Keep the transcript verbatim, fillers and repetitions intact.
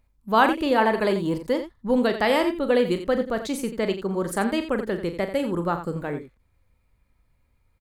வாடிக்கையாளர்களை ஈர்த்து உங்கள் தயாரிப்புகளை விற்பது பற்றி சித்தரிக்கும் ஒரு சந்தைப்படுத்தல் திட்டத்தை உருவாக்குங்கள்.